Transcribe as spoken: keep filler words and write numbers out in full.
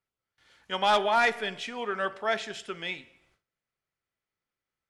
You know, my wife and children are precious to me.